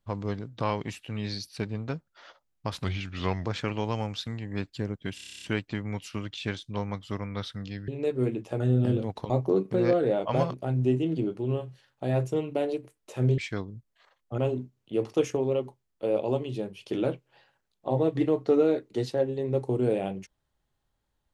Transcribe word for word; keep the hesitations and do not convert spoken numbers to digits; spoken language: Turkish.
Ha böyle daha üstünü istediğinde aslında hiçbir zaman başarılı olamamışsın gibi bir etki yaratıyor. Sürekli bir mutsuzluk içerisinde olmak zorundasın gibi. Ne böyle temelin Yani öyle. o konu Haklılık payı ve var ya. ama Ben hani dediğim gibi bunu hayatının bence temel bir şey oluyor. ana yapı taşı olarak e, alamayacağım fikirler. Ama bir noktada geçerliliğini de koruyor yani.